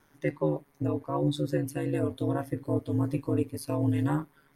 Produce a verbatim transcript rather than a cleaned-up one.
Egiteko daukagun zuzentzaile ortografiko automatikorik ezagunena